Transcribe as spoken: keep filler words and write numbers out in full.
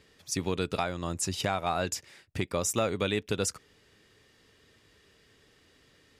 Sie wurde dreiundneunzig Jahre alt. Pick Goslar überlebte das